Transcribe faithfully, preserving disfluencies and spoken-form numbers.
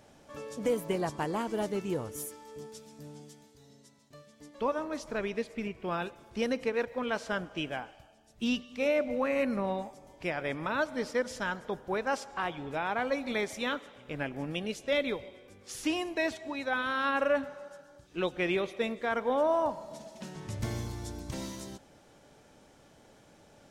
Desde la palabra de Dios. Toda nuestra vida espiritual tiene que ver con la santidad. Y qué bueno que además de ser santo puedas ayudar a la iglesia en algún ministerio, sin descuidar lo que Dios te encargó.